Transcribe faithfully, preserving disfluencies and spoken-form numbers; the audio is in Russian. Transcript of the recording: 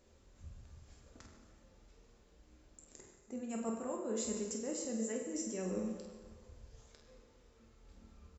ты меня попробуешь я для тебя все обязательно сделаю